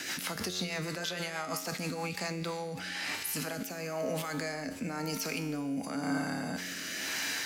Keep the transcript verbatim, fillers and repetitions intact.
Faktycznie wydarzenia ostatniego weekendu zwracają uwagę na nieco inną e,